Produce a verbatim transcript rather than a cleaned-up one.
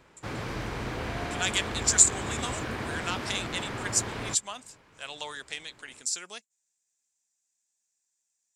Can I get an interest-only loan where you're not paying any principal each month? That'll lower your payment pretty considerably.